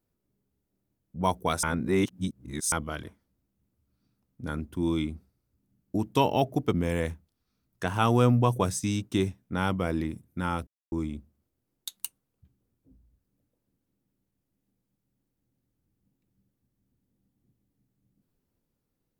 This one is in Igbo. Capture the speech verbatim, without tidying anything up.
gbakwasa n'ehihie abalị na ntụ oyi. Ụtọ ọkụ mere ka ha nwee mgbakwasị ike n'abalị na-atụ oyi.